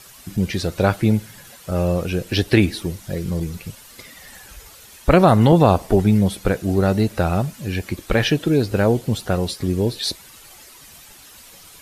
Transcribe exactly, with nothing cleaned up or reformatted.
či sa trafím, že, že tri sú hej, novinky. Prvá nová povinnosť pre úrad je tá, že keď prešetruje zdravotnú starostlivosť